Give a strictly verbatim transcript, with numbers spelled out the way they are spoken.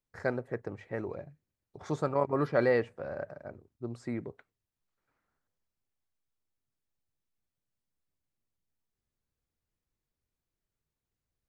دخلنا في حته مش حلوه يعني، وخصوصا ان هو ملوش علاج، ف يعني دي مصيبه.